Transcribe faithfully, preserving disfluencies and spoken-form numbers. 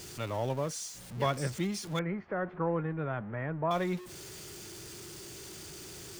than all of us. Yes. But if he's when he starts growing into that man body,